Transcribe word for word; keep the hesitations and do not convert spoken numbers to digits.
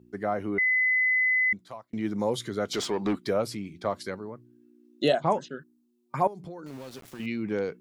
the guy who is talking to you the most, because that's just what Luke does. He, he talks to everyone. Yeah, how, for sure. How important was it for you to